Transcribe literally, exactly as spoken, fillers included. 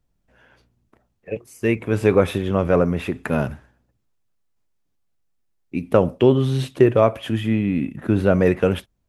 Eu sei que você gosta de novela mexicana. Então, todos os estereótipos de, que os americanos